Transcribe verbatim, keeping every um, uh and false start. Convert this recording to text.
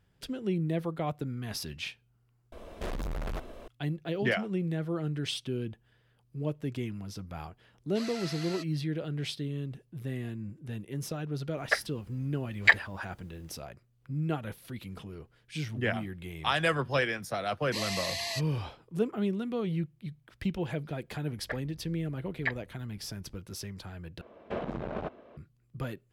ultimately never got the message. I, I ultimately yeah. never understood what the game was about. Limbo was a little easier to understand than than Inside was about. I still have no idea what the hell happened to Inside. Not a freaking clue. It's just a yeah. weird game. I never played Inside. I played Limbo. Lim- I mean, Limbo, you, you people have like kind of explained it to me. I'm like, okay, well, that kind of makes sense, but at the same time, it doesn't. But